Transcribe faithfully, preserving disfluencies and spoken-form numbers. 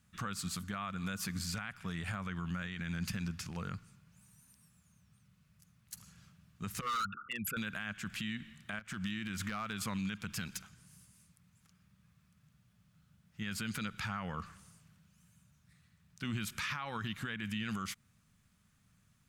the presence of God, and that's exactly how they were made and intended to live. The third infinite attribute, attribute is God is omnipotent. He has infinite power. Through his power, he created the universe.